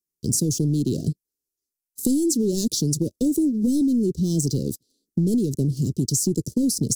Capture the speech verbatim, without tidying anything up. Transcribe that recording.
and social media. Fans' reactions were overwhelmingly positive, many of them happy to see the closeness